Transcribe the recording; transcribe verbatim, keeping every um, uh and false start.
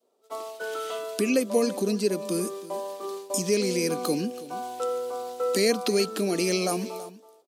பிள்ளை போல் குறிஞ்சிருப்பு இதழில் இருக்கும் பெயர் துவைக்கும் அடியெல்லாம்